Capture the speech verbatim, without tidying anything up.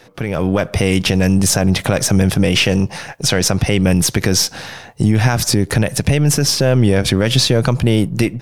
putting up a web page and then deciding to collect some information, sorry, some payments, because you have to connect the payment system, you have to register your company. Did